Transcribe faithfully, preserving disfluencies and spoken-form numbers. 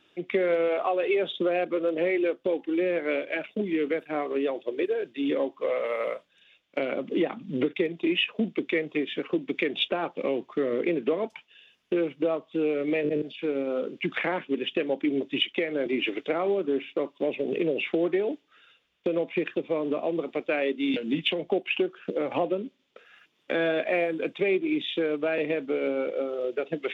Ik, uh, allereerst, we hebben een hele populaire en goede wethouder Jan van Midden, die ook uh, uh, ja, bekend is, goed bekend is, goed bekend staat ook uh, in het dorp. Dus dat uh, mensen uh, natuurlijk graag willen stemmen op iemand die ze kennen en die ze vertrouwen. Dus dat was een, in ons voordeel. Ten opzichte van de andere partijen die niet zo'n kopstuk uh, hadden. Uh, en het tweede is, uh, wij hebben, uh, dat hebben we